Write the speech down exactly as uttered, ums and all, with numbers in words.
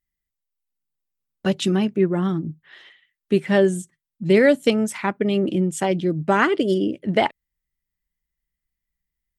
But you might be wrong, because there are things happening inside your body that